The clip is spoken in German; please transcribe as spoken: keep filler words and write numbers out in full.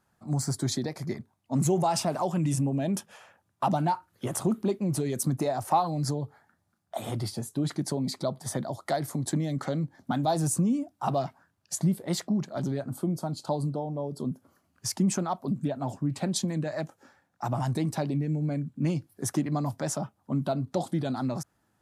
muss es durch die Decke gehen. Und so war ich halt auch in diesem Moment. Aber na, jetzt rückblickend, so jetzt mit der Erfahrung und so, ey, hätte ich das durchgezogen. Ich glaube, das hätte auch geil funktionieren können. Man weiß es nie, aber es lief echt gut. Also wir hatten fünfundzwanzigtausend Downloads und es ging schon ab. Und wir hatten auch Retention in der App. Aber man denkt halt in dem Moment, nee, es geht immer noch besser. Und dann doch wieder ein anderes.